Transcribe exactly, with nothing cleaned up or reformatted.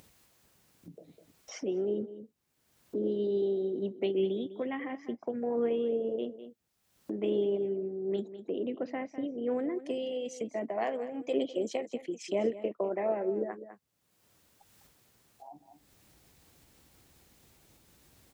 Sí, y, y películas así como de, de misterio y cosas así. Vi una que se trataba de una inteligencia artificial que cobraba vida.